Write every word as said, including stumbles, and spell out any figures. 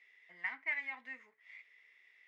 à l'intérieur de vous.